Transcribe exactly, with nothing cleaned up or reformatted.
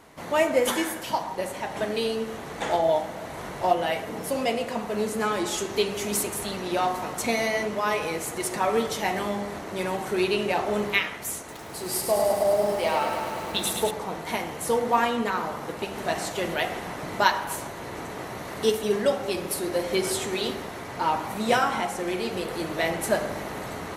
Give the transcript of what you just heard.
Why there's this talk that's happening, or or like so many companies now is shooting three sixty V R content? Why is Discovery Channel, you know, creating their own apps to store all their bespoke content? So why now? The big question, right? But if you look into the history, uh, V R has already been invented